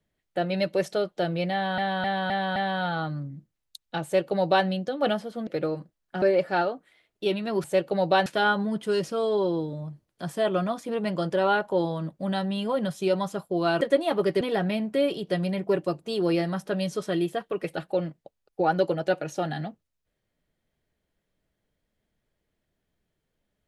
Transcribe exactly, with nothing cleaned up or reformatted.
También me he puesto también a, a- a hacer como badminton. Bueno, eso es un, pero lo he dejado. Y a mí me gusta hacer como badminton. Gustaba mucho eso, hacerlo, ¿no? Siempre me encontraba con un amigo y nos íbamos a jugar. Tenía porque tiene la mente y también el cuerpo activo. Y además también socializas porque estás con, jugando con otra persona, ¿no?